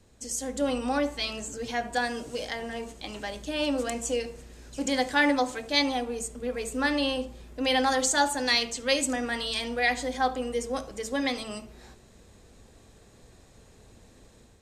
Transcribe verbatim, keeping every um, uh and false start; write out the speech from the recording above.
To start doing more things. We have done, we, I don't know if anybody came, we went to, we did a carnival for Kenya, we, we raised money, we made another salsa night to raise more money, and we're actually helping these, these women in